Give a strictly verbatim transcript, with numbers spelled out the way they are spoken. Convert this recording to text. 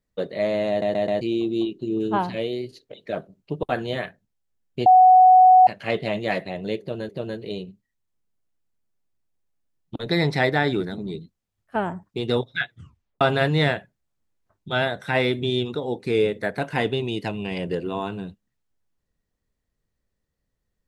เปิดแอร์ทีวีคือใช้ค่ะใช้กับทุกวันเนี้ยใครแผงใหญ่แผงเล็กเท่านั้นเท่านั้นเองมันก็ยังใช้ได้อยู่นะคุณหญิงค่ะเพียงแต่ว่าตอนนั้นเนี่ยมาใครมีมันก็โอเคแต่ถ้าใครไม่มีทำไงอะเดือดร้อนอะ